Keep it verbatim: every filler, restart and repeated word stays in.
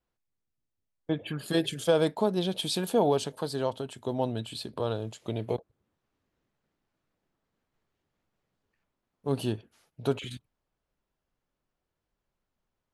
Et tu le fais, tu le fais avec quoi déjà? Tu sais le faire ou à chaque fois c'est genre toi tu commandes mais tu sais pas, là, tu connais pas. Ok. Toi tu